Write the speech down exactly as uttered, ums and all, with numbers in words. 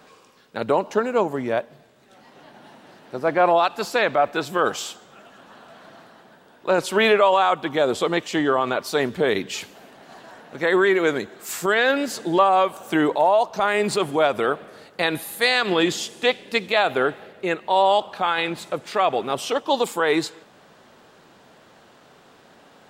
Now, don't turn it over yet, because I got a lot to say about this verse. Let's read it all out together, so make sure you're on that same page. Okay, read it with me. Friends love through all kinds of weather, and families stick together in all kinds of trouble. Now, circle the phrase